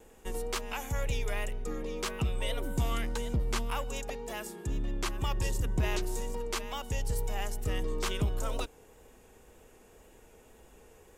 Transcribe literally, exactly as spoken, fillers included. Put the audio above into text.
I heard he read it. I'm in a foreign. I whip it past him. My bitch the baddest. My bitch is past ten. She don't come with